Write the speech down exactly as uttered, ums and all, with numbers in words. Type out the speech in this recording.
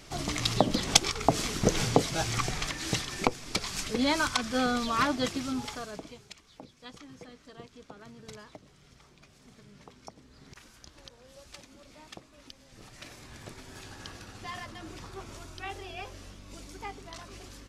ಏನು ಅದು ಭಾಳ ಗಟ್ಟಿ ಬಂದು ಸರ್, ಅದಕ್ಕೆ ಜಾಸ್ತಿ ದಿವಸ ಆಯ್ತು ಸರ್ ಹಾಕಿ ಫಲಾನಿಲ್ಲ.